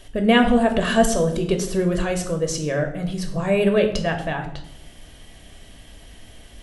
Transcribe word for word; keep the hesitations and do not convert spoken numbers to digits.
But now he'll have to hustle if he gets through with high school this year, and he's wide awake to that fact.